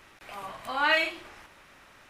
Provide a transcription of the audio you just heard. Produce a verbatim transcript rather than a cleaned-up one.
Trời ơi,